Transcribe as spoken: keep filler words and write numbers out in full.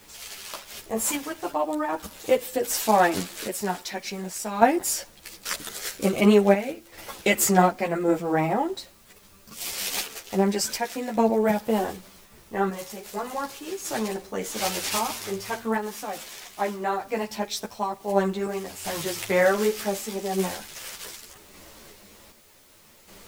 And see, with the bubble wrap, it fits fine. It's not touching the sides in any way. It's not going to move around. And I'm just tucking the bubble wrap in. Now I'm going to take one more piece. I'm going to place it on the top and tuck around the side. I'm not going to touch the clock while I'm doing this. I'm just barely pressing it in there.